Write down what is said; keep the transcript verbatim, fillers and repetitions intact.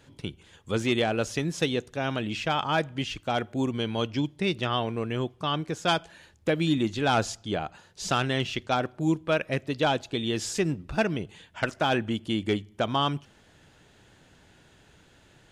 थी। वज़ीर आला सिंध सैयद क़याम अली शाह आज भी शिकारपुर में मौजूद थे, जहां उन्होंने हुक्काम के साथ तवील इजलास किया। साने शिकारपुर पर एहतजाज के लिए सिंध भर में हड़ताल भी की गई। तमाम